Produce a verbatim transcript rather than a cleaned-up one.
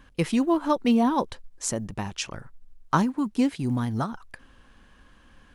"If you will help me out," said the bachelor, "I will give you my luck."